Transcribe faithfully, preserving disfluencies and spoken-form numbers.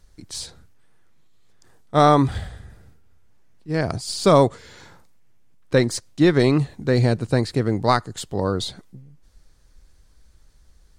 Um, yeah, so Thanksgiving, they had the Thanksgiving Block Explorers.